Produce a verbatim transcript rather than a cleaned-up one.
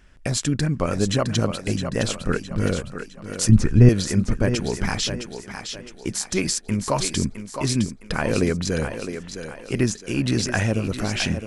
As to temper, the jubjub's a desperate bird, since it lives in perpetual passion. Its taste in costume isn't entirely absurd. It is ages ahead of the fashion.